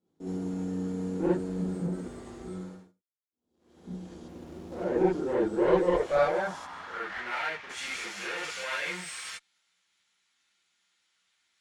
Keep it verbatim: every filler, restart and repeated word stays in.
Alright, this is a robot power, or denied that you can build a plane.